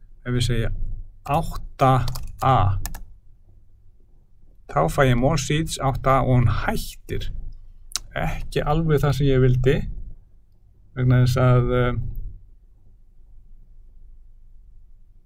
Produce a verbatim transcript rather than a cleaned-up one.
ef við segja átta A, þá fæ ég more seats átta A og hún hættir. Ekki alveg það sem ég vildi, vegna þess að